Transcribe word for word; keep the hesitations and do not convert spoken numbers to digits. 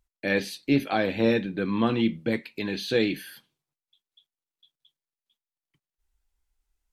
As if I had the money back in a safe.